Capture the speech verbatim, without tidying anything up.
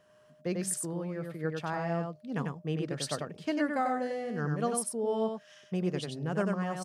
big school year for your child. You know, maybe they're starting kindergarten or middle school. Maybe there's another milestone